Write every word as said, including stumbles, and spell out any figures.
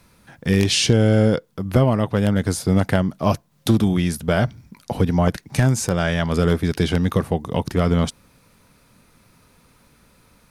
És be vannak, vagy emlékeztető nekem a Todoist-be, hogy majd canceleljem az előfizetés, hogy mikor fog aktiválni most